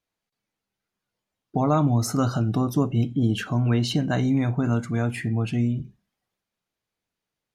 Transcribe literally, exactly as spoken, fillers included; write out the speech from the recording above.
勃拉姆斯的很多作品已成为现代音乐会的主要曲目之一。